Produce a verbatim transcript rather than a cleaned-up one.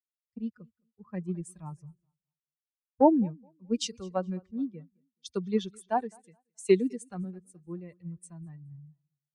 криков уходили сразу. Помню, вычитал в одной книге, что ближе к старости все люди становятся более эмоциональными.